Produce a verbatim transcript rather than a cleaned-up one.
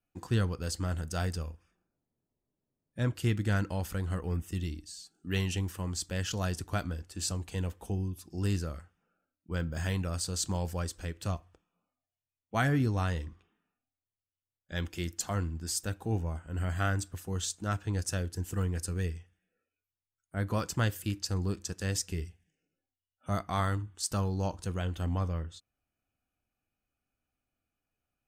unclear what this man had died of. M K began offering her own theories, ranging from specialised equipment to some kind of cold laser, when behind us a small voice piped up. "Why are you lying?" M K turned the stick over in her hands before snapping it out and throwing it away. I got to my feet and looked at S K, her arm still locked around her mother's.